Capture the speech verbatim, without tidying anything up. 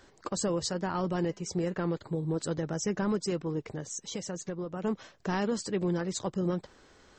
კოსოვოსა და ალბანეთის მიერ გამოთქმულ მოწოდებაზე გამოძიებულ იქნას შესაძლებლობა, რომ გაეროს ტრიბუნალის ყოფილმა